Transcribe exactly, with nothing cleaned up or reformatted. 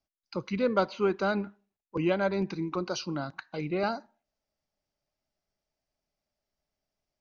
Tokiren batzuetan oihanaren trinkotasuna, airea